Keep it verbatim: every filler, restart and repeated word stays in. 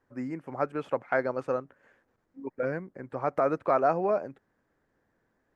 فاضيين فمحدش بيشرب حاجه مثلا. فاهم؟ انتوا حتى قعدتكم على القهوه انتوا